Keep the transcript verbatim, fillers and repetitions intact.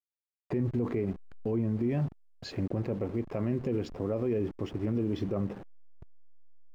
templo que, hoy en día, se encuentra perfectamente restaurado y a disposición del visitante.